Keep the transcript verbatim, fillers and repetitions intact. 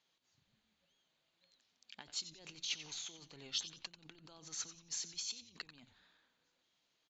А тебя для чего создали, чтобы ты наблюдал за своими собеседниками?